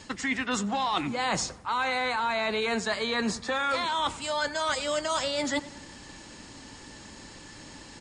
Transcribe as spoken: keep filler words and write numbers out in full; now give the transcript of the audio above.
are treated as one. Yes, I A I N Ians are Ians too. Get off, you're not, you're not Ians and...